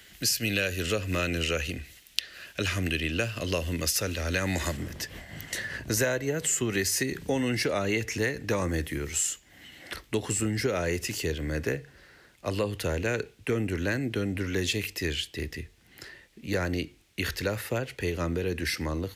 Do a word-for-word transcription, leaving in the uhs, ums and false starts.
Bismillahirrahmanirrahim. Elhamdülillah. Allahümme salli ala Muhammed. Zariyat suresi onuncu ayetle devam ediyoruz. dokuzuncu ayeti kerimede Allahu Teala döndürülen döndürülecektir dedi. Yani ihtilaf var, peygambere düşmanlık